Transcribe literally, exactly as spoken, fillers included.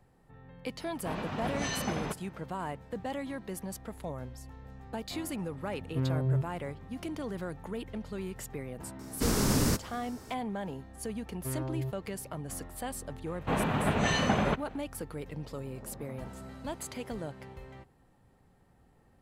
It turns out the better experience you provide, the better your business performs. By choosing the right H R provider, you can deliver a great employee experience, saving you time and money so you can simply focus on the success of your business. What makes a great employee experience? Let's take a look.